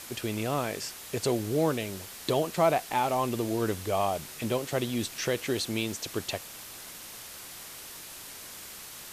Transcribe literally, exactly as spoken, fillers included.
between the eyes. It's a warning. Don't try to add on to the word of God, and don't try to use treacherous means to protect